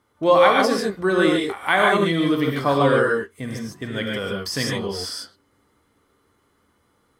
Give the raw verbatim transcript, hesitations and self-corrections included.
Well, well I wasn't really. I only knew Living Colour in in like the singles.